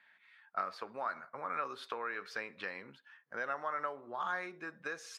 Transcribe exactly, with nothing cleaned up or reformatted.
Uh, so one, I want to know the story of Saint James, and then I want to know, why did this